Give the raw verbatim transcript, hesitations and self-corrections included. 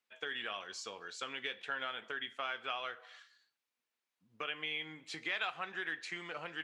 thirty dollars silver. Some to get turned on at thirty-five dollars. But I mean, to get one hundred or two hundred